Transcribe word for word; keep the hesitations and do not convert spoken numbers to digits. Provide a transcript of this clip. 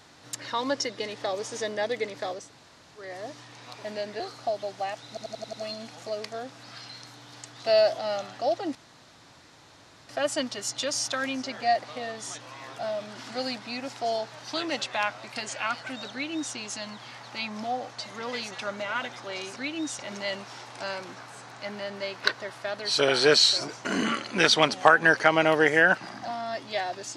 helmeted guinea fowl. This is another guinea fowl. This is rare. And then this is called the lap-winged plover. The um, golden pheasant is just starting to get his um, really beautiful plumage back, because after the breeding season they molt really dramatically. Breeding, and then um, and then they get their feathers. So back, is this so. This one's partner coming over here? Uh, yeah, this.